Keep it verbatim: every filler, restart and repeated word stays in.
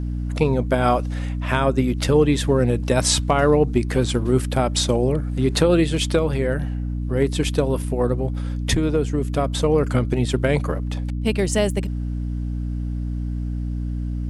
Talking about how the utilities were in a death spiral because of rooftop solar. The utilities are still here. Rates are still affordable. Two of those rooftop solar companies are bankrupt. Picker says the